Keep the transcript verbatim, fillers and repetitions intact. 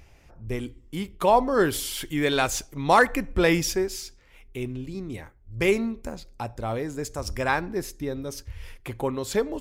del e-commerce y de las marketplaces en línea. Ventas a través de estas grandes tiendas que conocemos